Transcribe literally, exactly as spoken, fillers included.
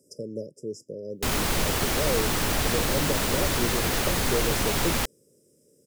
tend not to respond in a positive way, and they end up not being effective as they could.